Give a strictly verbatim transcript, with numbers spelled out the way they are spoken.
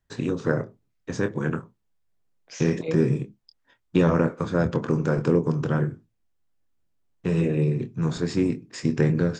Sí, o sea, esa es buena. Sí. Este, y ahora, o sea, para preguntarte lo contrario, eh, no sé si, si tengas